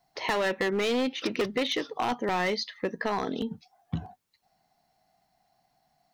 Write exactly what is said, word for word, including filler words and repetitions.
however, managed to get Bishop authorized for the colony.